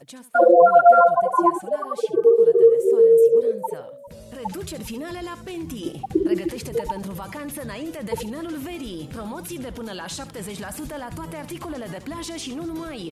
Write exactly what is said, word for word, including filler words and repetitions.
Aceasta nu uita protecția solară și bucură-te de soare în siguranță. Reduceri finale la Penti. Pregătește-te pentru vacanță înainte de finalul verii. Promoții de până la șaptezeci la sută la toate articolele de plajă și nu numai.